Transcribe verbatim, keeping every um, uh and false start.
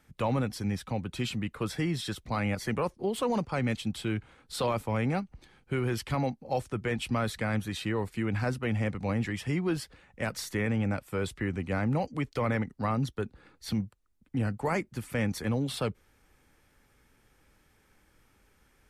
dominance in this competition because he's just playing outstanding. But I also want to pay mention to Sai Fainga, who has come off the bench most games this year, or a few, and has been hampered by injuries. He was outstanding in that first period of the game, not with dynamic runs, but some, you know, great defence and also